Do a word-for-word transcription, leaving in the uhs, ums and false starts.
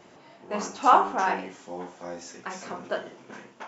There's twelve right? I counted